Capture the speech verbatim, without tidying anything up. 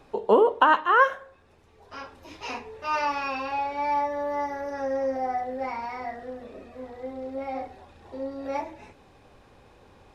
Oh, ah, ah.